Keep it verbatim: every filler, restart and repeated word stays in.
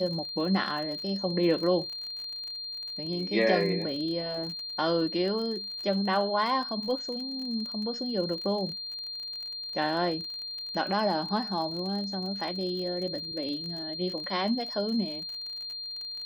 một bữa nọ rồi cái không đi được luôn. Tự nhiên cái Ghê chân vậy. bị ờ, ừ kiểu chân đau quá không bước xuống không bước xuống giường được luôn. Trời ơi, đợt đó là hết hồn luôn á, xong nó phải đi ờ, đi bệnh viện ờ, đi phòng khám cái thứ nè.